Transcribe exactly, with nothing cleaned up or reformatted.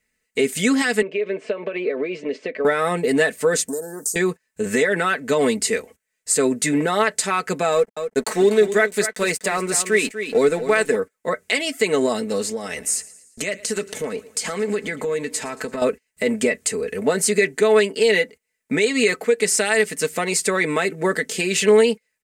If you haven't given somebody a reason to stick around in that first minute or two, they're not going to. So do not talk about the cool new breakfast place down the street, or the weather, or anything along those lines. Get to the point. Tell me what you're going to talk about and get to it. And once you get going in it, maybe a quick aside, if it's a funny story, might work occasionally,